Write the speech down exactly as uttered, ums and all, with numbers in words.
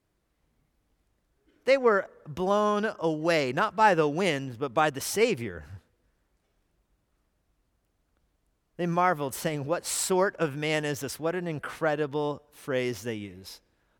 They were blown away, not by the winds, but by the Savior. They marveled, saying, "What sort of man is this?" What an incredible phrase they use.